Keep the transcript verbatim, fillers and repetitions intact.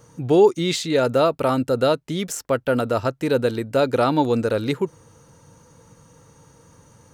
ಬೋಈಷಿಯಾದ ಪ್ರಾಂತದ Thebes ಪಟ್ಟಣದ ಹತ್ತಿರದಲ್ಲಿದ್ದ ಗ್ರಾಮವೊಂದರಲ್ಲಿ ಹುಟ್ಟಿದನು.